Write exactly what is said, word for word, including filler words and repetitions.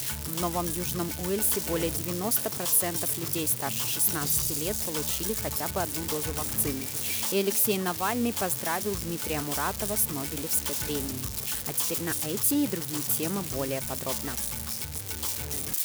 В Новом Южном Уэльсе более девяноста процентов людей старше шестнадцати лет получили хотя бы одну дозу вакцины. И Алексей Навальный поздравил Дмитрия Муратова с Нобелевской премией. А теперь на эти и другие темы более подробно.